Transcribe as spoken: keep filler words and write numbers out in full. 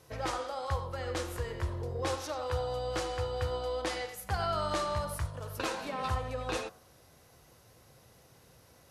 Metalowe łzy ułożone w stos rozmawiają.